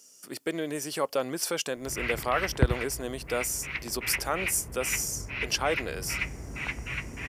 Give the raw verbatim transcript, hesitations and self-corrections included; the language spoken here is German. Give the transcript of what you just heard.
Ich bin mir nicht sicher, ob da ein Missverständnis in der Fragestellung ist, nämlich dass die Substanz das Entscheidende ist.